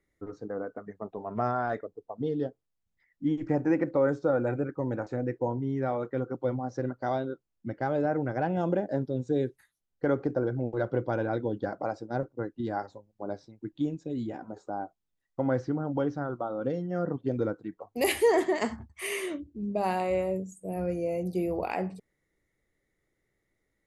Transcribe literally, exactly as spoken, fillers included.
celebrar también con tu mamá y con tu familia. Y fíjate de que todo esto de hablar de recomendaciones de comida o de qué es lo que podemos hacer me acaba de, me acaba de dar una gran hambre, entonces creo que tal vez me voy a preparar algo ya para cenar, porque aquí ya son como las cinco y quince y ya me está, como decimos en buen salvadoreño, rugiendo la tripa. Vaya, está bien, yo igual.